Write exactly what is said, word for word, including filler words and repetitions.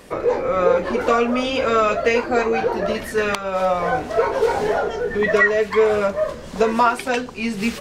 Uh, he told me uh, take her with this, uh, with the leg, uh, the muscle is different.